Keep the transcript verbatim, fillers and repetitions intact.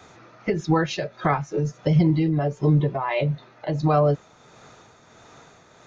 His worship crosses the Hindu-Muslim divide, as well as